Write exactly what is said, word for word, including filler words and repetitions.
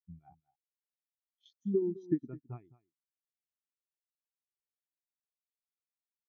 今、出動してください。